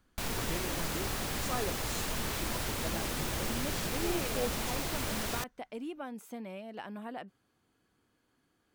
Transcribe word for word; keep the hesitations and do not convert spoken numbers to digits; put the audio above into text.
مش بعد تقريبا سنة، لأنه هلأ